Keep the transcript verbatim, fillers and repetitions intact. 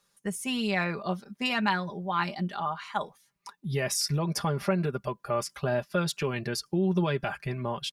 the C E O of V M L Y and R Health. Yes, long-time friend of the podcast, Claire first joined us all the way back in March